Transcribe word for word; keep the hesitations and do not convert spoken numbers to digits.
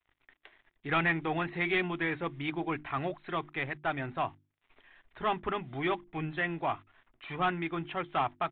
이런 행동은 세계 무대에서 미국을 당혹스럽게 했다면서 트럼프는 무역 분쟁과 주한미군 철수 압박